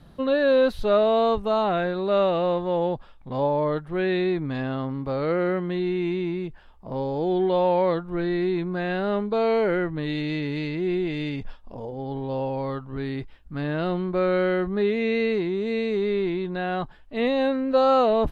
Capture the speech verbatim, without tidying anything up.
of thy love, O Lord, remember me. O Lord, remember me. O Lord, remember me now in the